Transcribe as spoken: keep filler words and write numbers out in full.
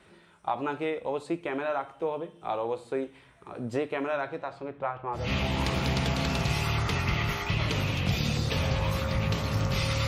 আপনাকে অবশ্যই ক্যামেরা রাখতে হবে, আর অবশ্যই যে ক্যামেরা রাখে তার সঙ্গে ট্রাস্ট বানাতে হবে।